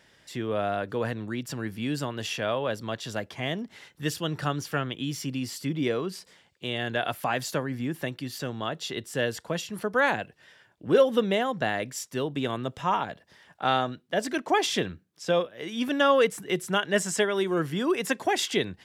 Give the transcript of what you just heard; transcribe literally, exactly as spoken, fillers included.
to uh, go ahead and read some reviews on the show as much as I can. This one comes from E C D Studios and a five-star review. Thank you so much. It says, question for Brad. Will the mailbag still be on the pod? Um, that's a good question. So even though it's it's not necessarily a review, it's a question.